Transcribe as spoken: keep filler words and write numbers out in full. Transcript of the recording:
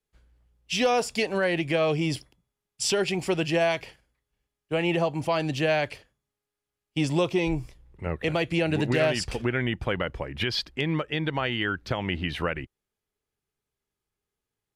just getting ready to go. He's searching for the jack. Do I need to help him find the jack? He's looking. Okay. It might be under the we desk. Don't need, we don't need play-by-play. Just in into my ear, tell me he's ready.